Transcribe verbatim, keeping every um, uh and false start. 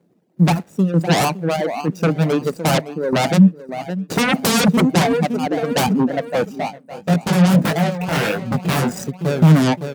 Vaccines are authorized for children ages five to eleven. Two-thirds of them have not even gotten their first shot. That's why I want to have time because, you know,